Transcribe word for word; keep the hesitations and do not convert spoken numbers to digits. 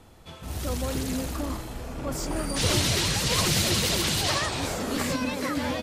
共に行こう、星のもとへ。